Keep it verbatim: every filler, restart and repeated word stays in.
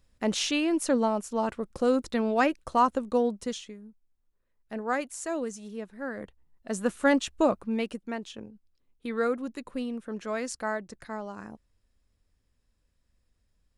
And she and Sir Launcelot were clothed in white cloth of gold tissue. And right so as ye have heard, as the French book maketh mention, he rode with the queen from Joyous Gard to Carlisle.